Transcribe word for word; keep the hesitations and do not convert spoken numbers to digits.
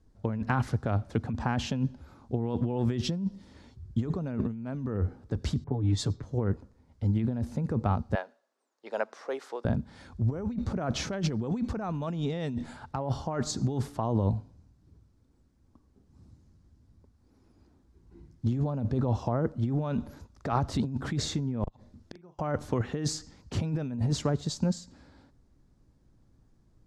or in Africa through compassion or World Vision, you're going to remember the people you support, and you're going to think about them. You're going to pray for them. Where we put our treasure, where we put our money in, our hearts will follow. You want a bigger heart? You want God to increase in your bigger heart for His kingdom and His righteousness?